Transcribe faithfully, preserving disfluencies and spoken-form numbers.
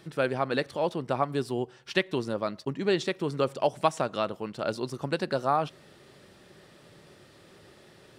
weil wir haben ein Elektroauto und da haben wir so Steckdosen in der Wand. Und über den Steckdosen läuft auch Wasser gerade runter. Also unsere komplette Garage